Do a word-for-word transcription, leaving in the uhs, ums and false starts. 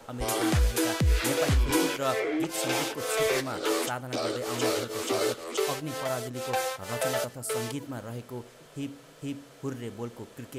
अमेरिकामा रहेका नेपाली खेलकुद र गीत सङ्गीतको क्षेत्रमा साधना गर्दै आउनु भएको शब्द अग्नि पराजुलीको रचना तथा सङ्गीतमा रहेको हिप हिप हुर्रे बोलको क्रिकेट